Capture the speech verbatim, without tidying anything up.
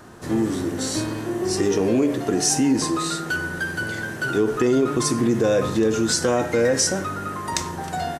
usos sejam muito precisos, eu tenho possibilidade de ajustar a peça